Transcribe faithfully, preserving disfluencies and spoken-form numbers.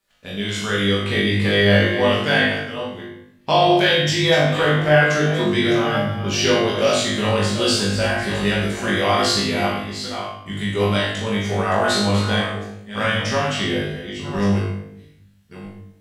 and News Radio K D K. I want to thank Hall of Fame G M Craig Patrick for being on the show with us. You can always listen back if you have the free Odyssey app. You can go back twenty-four hours. I want to thank Brian Tracci. He's ruined